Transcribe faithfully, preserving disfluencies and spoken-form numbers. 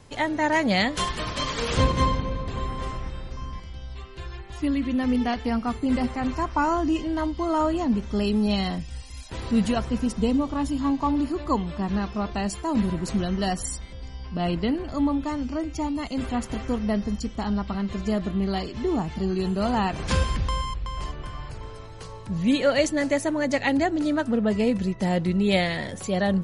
Di antaranya, Filipina minta Tiongkok pindahkan kapal di enam pulau yang diklaimnya. Tujuh aktivis demokrasi Hong Kong dihukum karena protes tahun dua ribu sembilan belas. Biden umumkan rencana infrastruktur dan penciptaan lapangan kerja bernilai dua triliun dolar. V O A senantiasa mengajak Anda menyimak berbagai berita dunia. Siaran